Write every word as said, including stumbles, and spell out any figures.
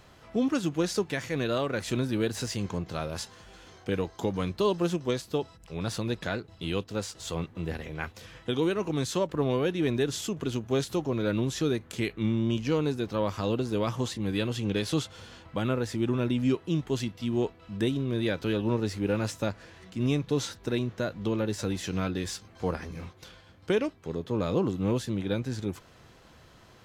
Un presupuesto que ha generado reacciones diversas y encontradas. Pero como en todo presupuesto, unas son de cal y otras son de arena. El gobierno comenzó a promover y vender su presupuesto con el anuncio de que millones de trabajadores de bajos y medianos ingresos van a recibir un alivio impositivo de inmediato y algunos recibirán hasta quinientos treinta dólares adicionales por año. Pero, por otro lado, los nuevos inmigrantes